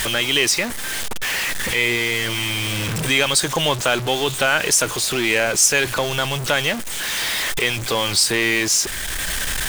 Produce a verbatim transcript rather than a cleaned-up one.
una iglesia. Eh, digamos que como tal Bogotá está construida cerca a una montaña, entonces